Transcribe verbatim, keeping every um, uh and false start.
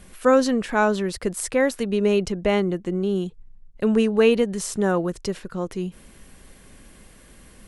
Frozen trousers could scarcely be made to bend at the knee, and we waded the snow with difficulty.